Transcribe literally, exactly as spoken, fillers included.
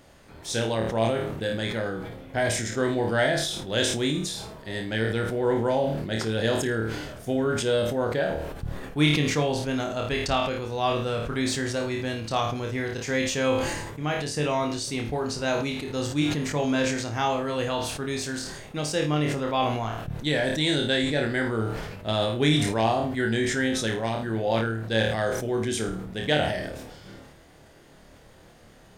sell our product that make our pastures grow more grass, less weeds, and therefore overall makes it a healthier forage uh, for our cattle. Weed control has been a, a big topic with a lot of the producers that we've been talking with here at the trade show. You might just hit on just the importance of that weed, those weed control measures and how it really helps producers, you know, save money for their bottom line. Yeah, at the end of the day, you got to remember, uh, weeds rob your nutrients, they rob your water that our forages are they've got to have.